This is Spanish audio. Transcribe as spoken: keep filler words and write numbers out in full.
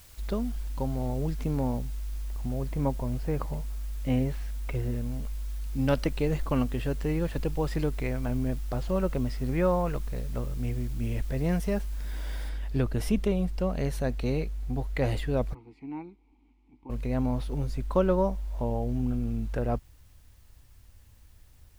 Esto, como último, como último consejo, es que no te quedes con lo que yo te digo. Yo te puedo decir lo que a mí me pasó, lo que me sirvió, lo que lo, mi, mis experiencias. Lo que sí te insto es a que busques ayuda profesional, porque digamos un psicólogo o un terapeuta